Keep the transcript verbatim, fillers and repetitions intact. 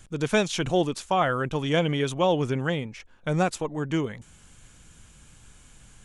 The defense should hold its fire until the enemy is well within range, and that's what we're doing.